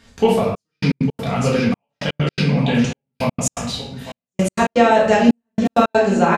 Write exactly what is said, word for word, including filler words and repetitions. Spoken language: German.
Puffer zwischen der Anzahl der aufständischen und den Truppen von Assad. Jetzt hat ja Darin gesagt,